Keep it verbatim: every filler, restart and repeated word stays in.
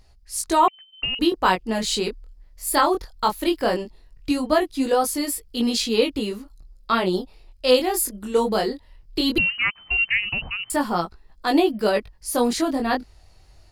stop बी partnership, south African tuberculosis initiative आणि Eris global TB सह अनेक गट संशोधनात